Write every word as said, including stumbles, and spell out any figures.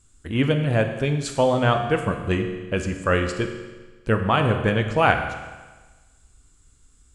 Even had things fallen out differently, as he phrased it, there might have been a clash.